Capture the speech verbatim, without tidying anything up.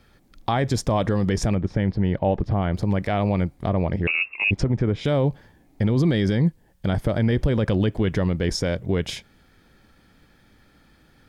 I just thought drum and bass sounded the same to me all the time. So I'm like, I don't want to, I don't want to hear it. He took me to the show and it was amazing. And I felt, and they played like a liquid drum and bass set, which